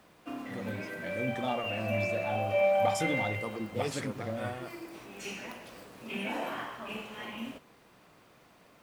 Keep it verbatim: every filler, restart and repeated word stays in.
يعني ممكن اعرف يعني مش زي انا بحسدهم عليك. طب بحسدك انت كمان.